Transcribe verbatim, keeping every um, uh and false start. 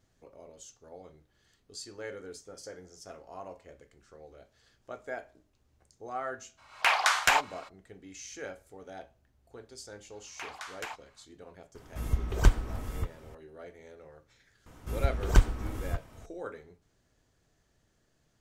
auto scroll, and you'll see later there's the settings inside of AutoCAD that control that. But that large home button can be shift for that quintessential shift right click, so you don't have to tap with your left hand or your right hand or whatever to do that porting